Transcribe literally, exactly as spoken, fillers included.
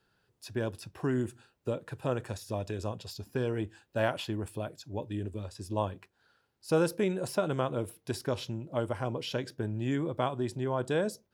to be able to prove that Copernicus's ideas aren't just a theory, they actually reflect what the universe is like. So there's been a certain amount of discussion over how much Shakespeare knew about these new ideas.